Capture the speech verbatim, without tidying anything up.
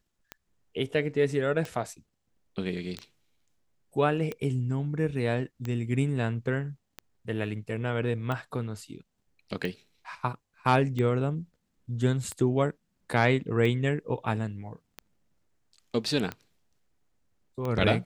Esta que te voy a decir ahora es fácil. Ok, ok. ¿Cuál es el nombre real del Green Lantern de la Linterna Verde más conocido? Ok. Ha- Hal Jordan, John Stewart, Kyle Rayner o Alan Moore. Opción A, ¿verdad?